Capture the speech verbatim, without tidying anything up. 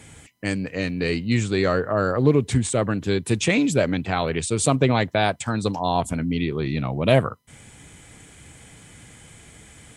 And and they usually are are a little too stubborn to to change that mentality. So something like that turns them off and immediately, you know, whatever.